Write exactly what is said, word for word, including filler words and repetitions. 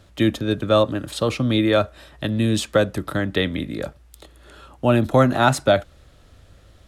due to the development of social media and news spread through current-day media. One important aspect